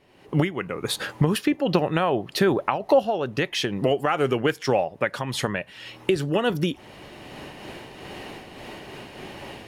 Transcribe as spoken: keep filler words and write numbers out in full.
we would know this. Most people don't know, too. Alcohol addiction, well, rather the withdrawal that comes from it, is one of the